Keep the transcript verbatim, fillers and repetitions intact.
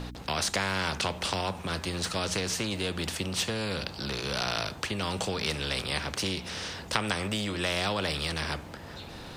ออสการ์ท็อปท็อปมาร์ตินสกอร์เซซีเดวิดฟินเชอร์หรือพี่น้องโคเอนอะไรเงี้ยครับที่ทำหนังดีอยู่แล้วอะไรเงี้ยนะครับ